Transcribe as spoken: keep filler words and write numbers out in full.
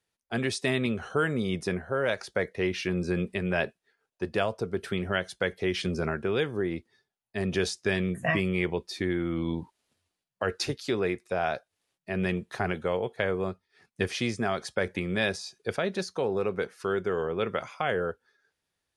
understanding her needs and her expectations, and, and that the delta between her expectations and our delivery, and just then exactly. being able to articulate that and then kind of go, okay, well, if she's now expecting this, if I just go a little bit further or a little bit higher,